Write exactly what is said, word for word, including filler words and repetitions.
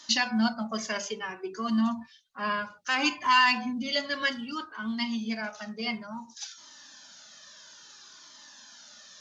siya, no, tungkol sa sinabi ko, no, uh, kahit uh, hindi lang naman youth ang nahihirapan din, no,